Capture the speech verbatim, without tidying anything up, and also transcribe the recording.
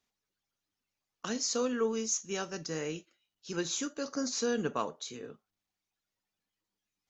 I saw Louis the other day. He was super concerned about you.